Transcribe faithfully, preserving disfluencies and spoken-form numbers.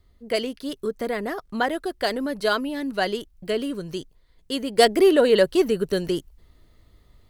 గలీకి ఉత్తరాన మరొక కనుమ జామియాన్ వాలీ గలీ ఉంది, ఇది గగ్రి లోయలోకి దిగుతుంది.